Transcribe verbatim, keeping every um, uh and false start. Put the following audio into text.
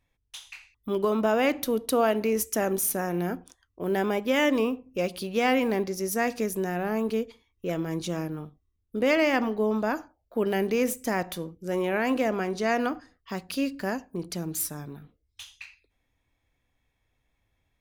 Mgomba wetu hutoa ndizi tamu sana. Una majani ya kijani na ndizi zake zina rangi ya manjano. Mbele ya mgomba kuna ndizi tatu zenye rangi ya manjano. Hakika ni tamu sana.